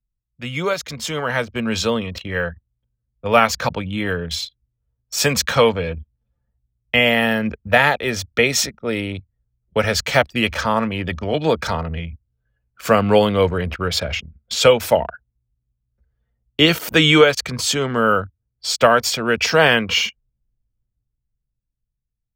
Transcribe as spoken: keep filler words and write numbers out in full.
the U S consumer has been resilient here the last couple years since COVID. And that is basically what has kept the economy, the global economy, from rolling over into recession so far. If the U S consumer starts to retrench,